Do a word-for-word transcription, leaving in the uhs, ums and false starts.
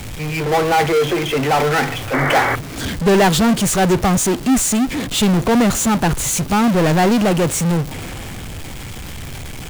De l'argent qui sera dépensé ici, chez nos commerçants participants de la vallée de la Gatineau.